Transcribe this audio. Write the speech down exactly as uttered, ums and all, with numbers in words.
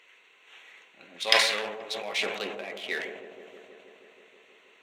And there's also some more show plate back here.